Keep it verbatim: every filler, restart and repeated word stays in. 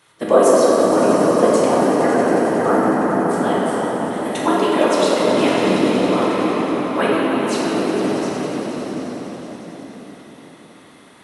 The boys are still working the flits down in their flits, and twenty girls are spending the afternoon in the laundry, waiting for